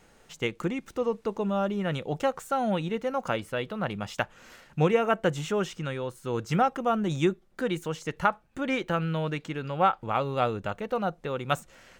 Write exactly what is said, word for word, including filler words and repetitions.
してクリプトドットコム アリーナにお客さんを入れての開催となりました。盛り上がった授賞式の様子を字幕版でゆっくりそしてたっぷり堪能できるのはワウワウだけとなっております。